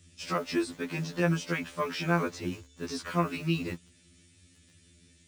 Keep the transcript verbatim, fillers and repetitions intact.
structures begin to demonstrate functionality that is currently needed.